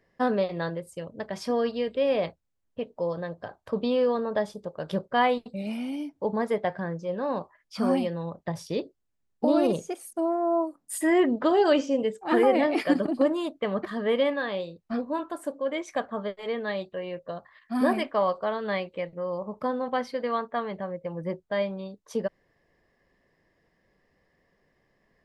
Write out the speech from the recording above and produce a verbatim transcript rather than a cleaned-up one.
ラーメンなんですよ。なんか醤油で、結構なんかトビウオの出汁とか魚介えー、を混ぜた感じの醤はい。油の出汁に、美味しそう。すっごい美味しいんです。これはい。なんかどこに行っても食べれない、もうあ、ほんとそこでしか食べれないというか、なぜはい。かわからないけど、他の場所でワンタン麺食べても絶対に違う。